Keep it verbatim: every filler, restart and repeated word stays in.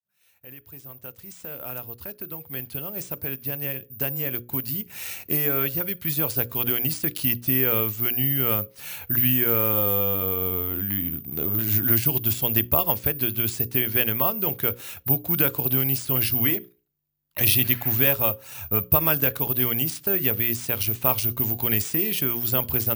Elle est présentatrice à la retraite, donc maintenant, elle s'appelle Danielle, Danielle Cody. Et euh, il y avait plusieurs accordéonistes qui étaient euh, venus euh, lui, euh, lui, euh, le jour de son départ, en fait, de, de cet événement. Donc, euh, beaucoup d'accordéonistes ont joué. J'ai découvert euh, pas mal d'accordéonistes. Il y avait Serge Farge que vous connaissez. Je vous en présente.